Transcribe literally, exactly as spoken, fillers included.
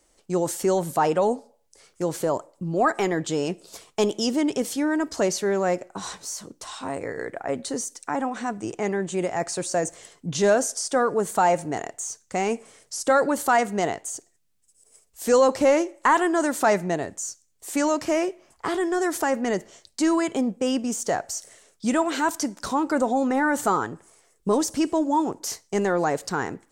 You'll feel vital. You'll feel more energy. And even if you're in a place where you're like, oh, I'm so tired, I just, I don't have the energy to exercise, just start with five minutes, okay? Start with five minutes. Feel okay? Add another five minutes. Feel okay? Add another five minutes. Do it in baby steps. You don't have to conquer the whole marathon. Most people won't in their lifetime.